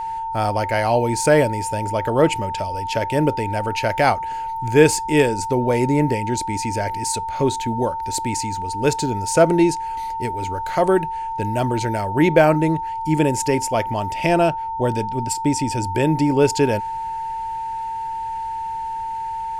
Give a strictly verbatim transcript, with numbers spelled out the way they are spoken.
Uh, like I always say on these things, like a roach motel, they check in, but they never check out. This is the way the Endangered Species Act is supposed to work. The species was listed in the seventies. It was recovered. The numbers are now rebounding, even in states like Montana, where the, where the species has been delisted. And